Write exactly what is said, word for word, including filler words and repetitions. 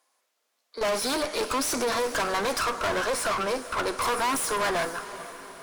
La ville est considérée comme la métropole réformée pour les provinces wallonnes.